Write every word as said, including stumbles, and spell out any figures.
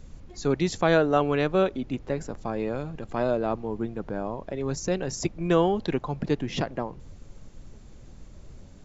So this fire alarm, whenever it detects a fire, the fire alarm will ring the bell and it will send a signal to the computer to shut down.